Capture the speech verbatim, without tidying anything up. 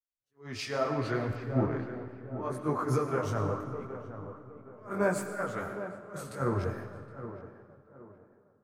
Оружием фигуры. Воздух задрожал. Парная стража. Оружие.